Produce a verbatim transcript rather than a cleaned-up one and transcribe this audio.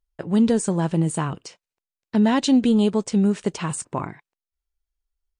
Windows eleven is out. Imagine being able to move the taskbar.